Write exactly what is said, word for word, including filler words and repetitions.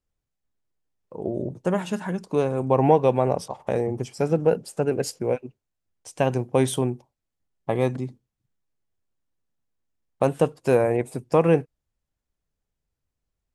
وبتعمل شوية حاجات كو- برمجة بمعنى أصح، يعني أنت مش بتستخدم بقى بتستخدم اس كيو ال، تستخدم بايثون، الحاجات دي. فأنت بت... يعني بتضطر.